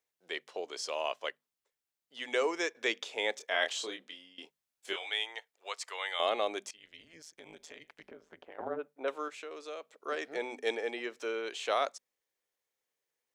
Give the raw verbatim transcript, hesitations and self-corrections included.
they pull this off. Like, you know that they can't actually be filming what's going on on the T Vs in the take because the camera never shows up, right, mm-hmm. in, in any of the shots.